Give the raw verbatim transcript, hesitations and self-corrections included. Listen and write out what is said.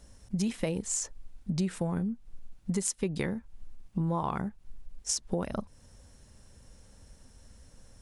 deface, deform, disfigure, mar, spoil.